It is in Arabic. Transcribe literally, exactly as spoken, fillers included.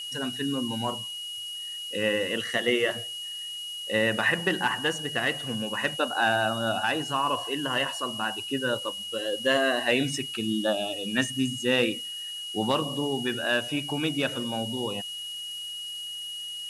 مثلا فيلم الممر، آه، الخلية. آه، بحب الأحداث بتاعتهم، وبحب أبقى عايز أعرف إيه اللي هيحصل بعد كده. طب ده هيمسك ال- الناس دي إزاي؟ وبرضه بيبقى في كوميديا في الموضوع يعني.